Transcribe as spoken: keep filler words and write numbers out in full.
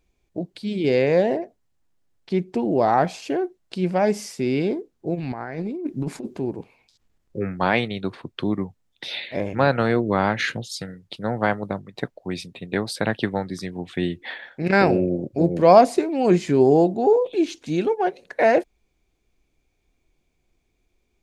O que é que tu acha que vai ser o Mine do futuro? O Mine do futuro? É. Mano, eu acho assim que não vai mudar muita coisa, entendeu? Será que vão desenvolver Não, o, o o... próximo jogo estilo Minecraft.